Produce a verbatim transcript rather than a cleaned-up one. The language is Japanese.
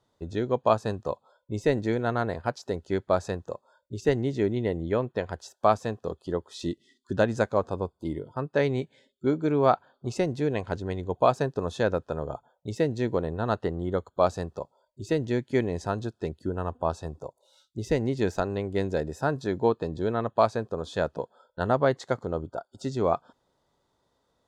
じゅうごパーセント、にせんじゅうななねん はちてんきゅうパーセント、にせんにじゅうにねんに よんてんはちパーセント を記録し、下り坂をたどっている。反対に、Google はにせんじゅうねん初めに ごパーセント のシェアだったのが、にせんじゅうごねん ななてんにじゅうろくパーセント、にせんじゅうきゅうねん さんじゅってんきゅうななパーセント、にせんにじゅうさんねん現在で さんじゅうごてんいちななパーセント のシェアとななばい近く伸びた。一時は